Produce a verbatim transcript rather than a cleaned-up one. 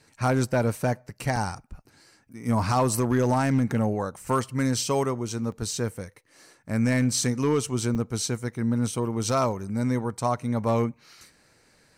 How does that affect the cap? You know, how's the realignment going to work? First, Minnesota was in the Pacific, and then Saint Louis was in the Pacific, and Minnesota was out. And then they were talking about